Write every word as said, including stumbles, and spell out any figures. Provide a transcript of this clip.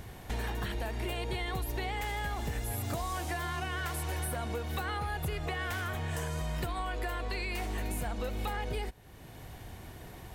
Отогреть не успел, сколько раз забывала тебя, только ты забывать не